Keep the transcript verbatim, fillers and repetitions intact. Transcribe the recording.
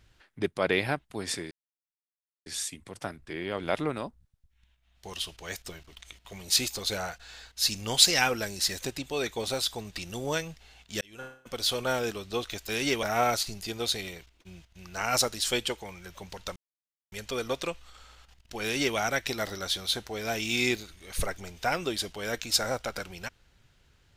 de pareja, pues es, es importante hablarlo, ¿no? Por supuesto, y porque, como insisto, o sea, si no se hablan y si este tipo de cosas continúan y hay una persona de los dos que esté llevada sintiéndose nada satisfecho con el comportamiento del otro, puede llevar a que la relación se pueda ir fragmentando y se pueda quizás hasta terminar.